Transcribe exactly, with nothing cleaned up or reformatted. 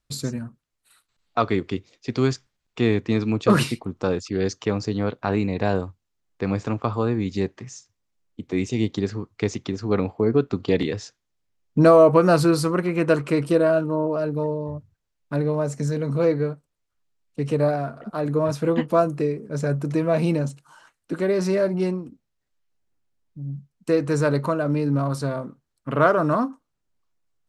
Historia. Ah, ok, ok. Si tú ves que tienes muchas Uy, dificultades, si ves que a un señor adinerado te muestra un fajo de billetes y te dice que quieres ju- que si quieres jugar un juego, ¿tú qué harías? no, pues me asusto porque qué tal que quiera algo, algo, algo más que solo un juego, que quiera algo más preocupante. O sea, tú te imaginas, tú querías si alguien te, te sale con la misma, o sea, raro, ¿no?